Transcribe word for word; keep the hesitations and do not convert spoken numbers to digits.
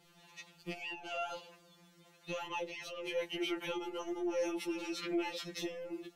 Down my knees on the records are coming on the way, hopefully this can match the tune.